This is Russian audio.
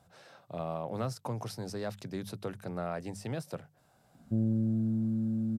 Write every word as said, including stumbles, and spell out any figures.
У нас конкурсные заявки даются только на один семестр.